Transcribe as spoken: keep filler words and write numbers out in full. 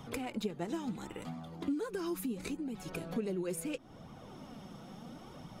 جبل عمر. نضع في خدمتك كل الوسائل